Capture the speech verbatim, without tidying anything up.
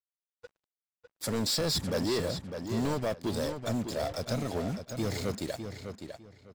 Francesc Ballera no va poder entrar a Tarragona i es retirà.